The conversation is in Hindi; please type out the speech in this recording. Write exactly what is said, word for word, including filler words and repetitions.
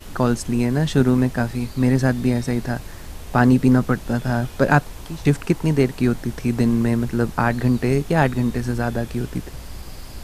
कॉल्स लिए ना शुरू में काफ़ी, मेरे साथ भी ऐसा ही था, पानी पीना पड़ता था। पर आपकी शिफ्ट कितनी देर की होती थी दिन में, मतलब आठ घंटे या आठ घंटे से ज़्यादा की होती थी?